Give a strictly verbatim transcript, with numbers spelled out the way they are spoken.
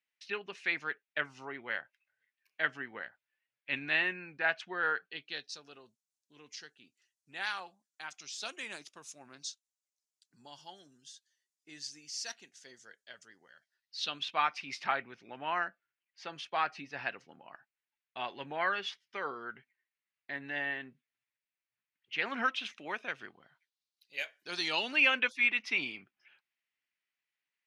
still the favorite everywhere, everywhere. And then that's where it gets a little, little tricky. Now, after Sunday night's performance, Mahomes is the second favorite everywhere. Some spots he's tied with Lamar. Some spots he's ahead of Lamar. Uh, Lamar is third, and then Jalen Hurts is fourth everywhere. Yep. They're the only undefeated team.